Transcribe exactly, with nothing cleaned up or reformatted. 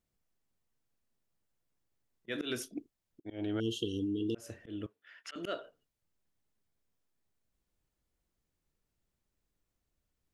جاد الاسم. يعني ماشي يا عم، الله يسهل له. تصدق